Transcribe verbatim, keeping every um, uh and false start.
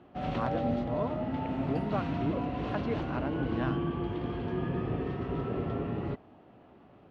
가려면서 뭔가 그 하지 않았느냐.